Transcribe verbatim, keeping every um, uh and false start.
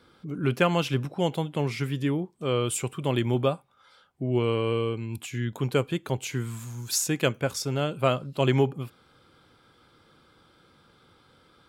Le terme, moi, je l'ai beaucoup entendu dans le jeu vidéo, euh, surtout dans les MOBA, où euh, tu counterpick quand tu sais qu'un personnage... Enfin, dans les MOBA...